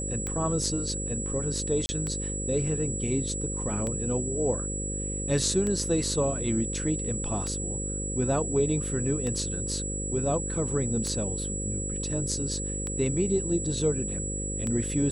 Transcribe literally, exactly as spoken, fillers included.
and promises and protestations, they had engaged the crown in a war. As soon as they saw a retreat impossible, without waiting for new incidents, without covering themselves with new pretenses, they immediately deserted him and refused